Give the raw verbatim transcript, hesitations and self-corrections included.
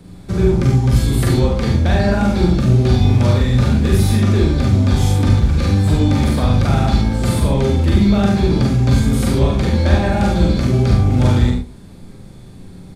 Teu busto, sua tempera, meu corpo, morena, nesse teu busto. Vou me fartar, o sol queima meu busto, sua tempera, meu corpo, morena.